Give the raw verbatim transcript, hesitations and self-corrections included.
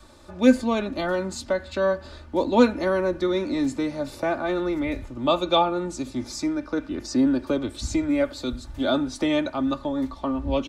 With Lloyd and Aaron Spectra, what Lloyd and Aaron are doing is they have finally made it to the Mother Gardens. If you've seen the clip, you've seen the clip. If you've seen the episodes, you understand. I'm not going chronologically